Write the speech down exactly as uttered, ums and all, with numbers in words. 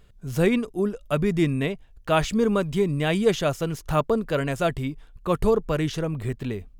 झैन उल अबिदिनने काश्मीरमध्ये न्याय्य शासन स्थापन करण्यासाठी कठोर परिश्रम घेतले.